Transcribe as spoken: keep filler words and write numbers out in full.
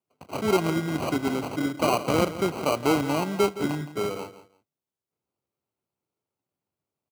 furono l'inizio delle ostilità aperte tra Belmondo e l'impero.